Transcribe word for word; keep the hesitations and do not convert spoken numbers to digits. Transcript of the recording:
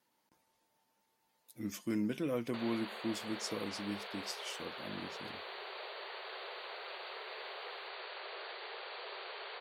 Im frühen Mittelalter wurde Crucewitza als wichtigste Stadt angesehen.